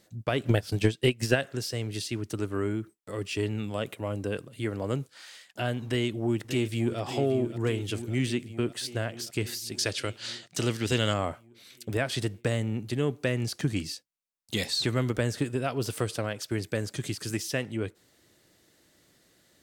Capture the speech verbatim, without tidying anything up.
bike messengers, exactly the same as you see with Deliveroo or Jinn, like around the, here in London. And they would they give you would a whole you range of music, books, snacks, gifts, et cetera, delivered within an hour. They actually did Ben. Do you know Ben's Cookies? Yes. Do you remember Ben's Cookies? That was the first time I experienced Ben's Cookies because they sent you a